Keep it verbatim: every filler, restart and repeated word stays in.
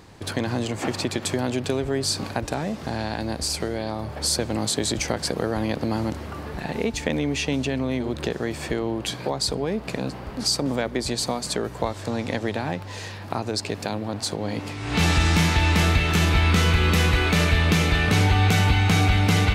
Between one hundred fifty to two hundred deliveries a day, uh, and that's through our seven Isuzu trucks that we're running at the moment. Uh, each vending machine generally would get refilled twice a week. Uh, some of our busier sites do require filling every day, others get done once a week.